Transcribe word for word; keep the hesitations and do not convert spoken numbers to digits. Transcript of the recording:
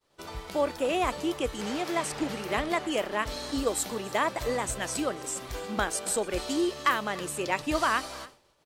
Porque he aquí que tinieblas cubrirán la tierra y oscuridad las naciones, mas sobre ti amanecerá Jehová